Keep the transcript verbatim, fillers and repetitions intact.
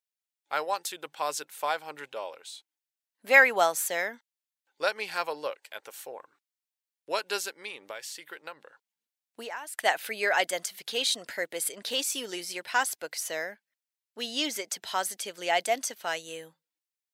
I want to deposit five hundred dollars. Very well, sir. Let me have a look at the form. What does it mean by secret number? We ask that for your identification purpose in case you lose your passbook, sir. We use it to positively identify you.